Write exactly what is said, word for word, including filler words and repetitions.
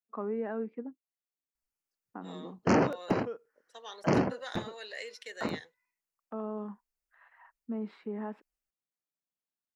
قوية أوي كده؟ سبحان آه، الله. هو طبعًا الطب بقى هو اللي قايل كده يعني. آه، ماشي هاس